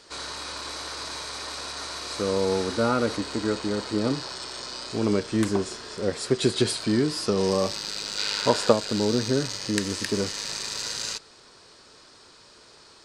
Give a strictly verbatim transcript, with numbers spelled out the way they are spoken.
So with that I can figure out the R P M. One of my fuses, or switches just fused, so uh, I'll stop the motor here. Maybe just get a